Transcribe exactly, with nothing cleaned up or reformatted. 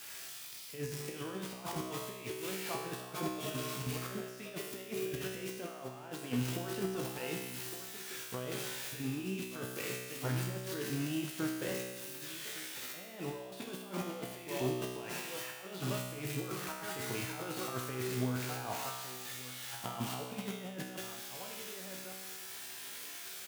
is, is we're going to talk about faith. We're going to talk about the supremacy of faith, the faith in our lives, the importance of faith, right? The need for faith, the desperate need for faith. And we're also going to talk about what faith looks like. How does faith work practically? How does our faith work out? Um, I want to give you a heads up. I want to give you a heads up.